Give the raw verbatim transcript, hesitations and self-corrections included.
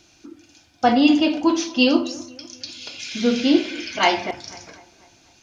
पनीर के कुछ क्यूब्स जो कि फ्राई कर